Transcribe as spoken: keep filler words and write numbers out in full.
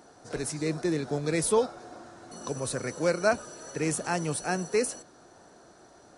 Presidente del Congreso, como se recuerda, tres años antes,